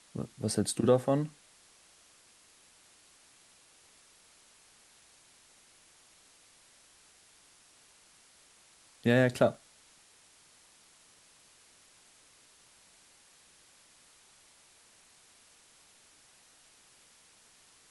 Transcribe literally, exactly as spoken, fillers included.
Wa- Was hältst du davon? Ja, ja, klar.